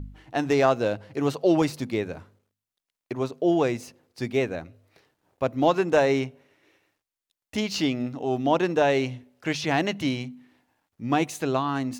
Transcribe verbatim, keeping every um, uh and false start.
and the other. It was always together. It was always together. But modern day teaching or modern day Christianity makes the lines